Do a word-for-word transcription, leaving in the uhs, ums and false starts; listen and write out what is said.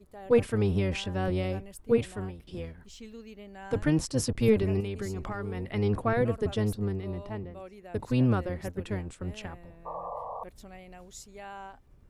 Wait for me here, Chevalier. Wait for me here. The prince disappeared in the neighboring apartment and inquired if the gentleman in attendance, the Queen Mother, had returned from chapel.